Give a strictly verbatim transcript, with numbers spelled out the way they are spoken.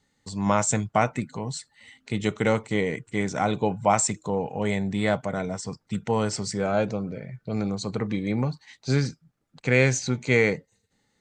más empáticos, que yo creo que, que es algo básico hoy en día para el tipo de sociedades donde, donde nosotros vivimos. Entonces, ¿crees tú que